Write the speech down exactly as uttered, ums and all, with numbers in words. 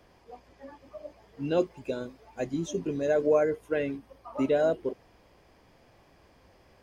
Nottingham, allí su primera Warframe tirada por